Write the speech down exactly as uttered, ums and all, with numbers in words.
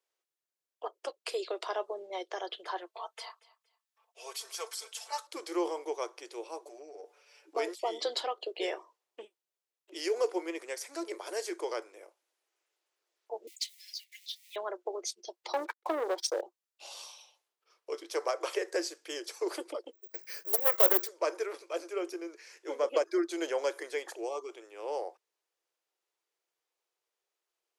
어떻게 이걸 바라보느냐에 따라 좀 다를 것 같아요. 어, 진짜 무슨 철학도 들어간 것 같기도 하고. 완, 왠지 완전 철학적이에요. 네. 응. 이 영화 보면 그냥 생각이 많아질 것 같네요. 어, 이 영화를 보고 진짜 펑펑 울었어요. 어, 제가 말, 말했다시피 저거 눈물 받아 만들어 만들어지는 만들어주는 영화 굉장히 좋아하거든요.